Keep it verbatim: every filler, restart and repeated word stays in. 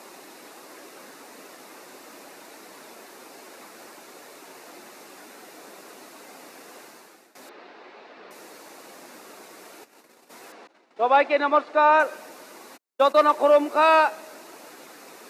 সবাইকে নমস্কার। যতন করমখা